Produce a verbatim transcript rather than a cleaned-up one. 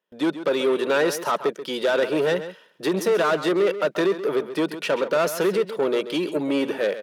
विद्युत परियोजनाएं स्थापित की जा रही हैं, जिनसे राज्य में अतिरिक्त विद्युत क्षमता सृजित होने की उम्मीद है।